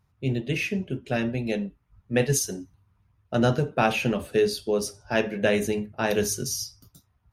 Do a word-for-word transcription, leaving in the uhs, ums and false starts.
In addition to climbing and medicine, another passion of his was hybridizing irises.